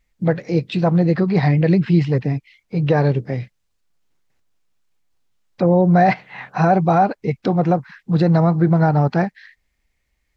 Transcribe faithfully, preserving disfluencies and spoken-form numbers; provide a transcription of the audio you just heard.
But एक चीज आपने देखो कि हैंडलिंग फीस लेते हैं ग्यारह रुपए। तो मैं हर बार एक तो मतलब मुझे नमक भी मंगाना होता है।